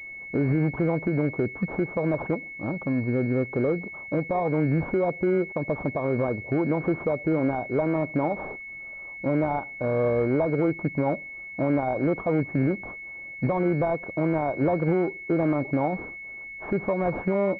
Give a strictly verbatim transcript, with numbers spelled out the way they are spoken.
Je vais vous présenter donc toutes ces formations, hein, comme vous a dit votre collègue. On part donc du C A P en passant par le Drive Pro. Dans ce C A P, on a la maintenance, on a euh, l'agroéquipement, on a le travaux publics. Dans les bacs, on a l'agro et la maintenance. Ces formations